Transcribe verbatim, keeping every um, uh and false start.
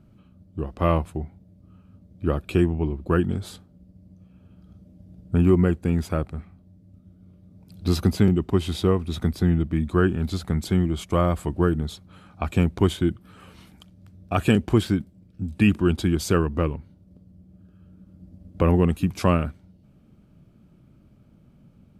You are powerful. You are capable of greatness. And you'll make things happen. Just continue to push yourself. Just continue to be great, and just continue to strive for greatness. I can't push it. I can't push it deeper into your cerebellum. But I'm going to keep trying.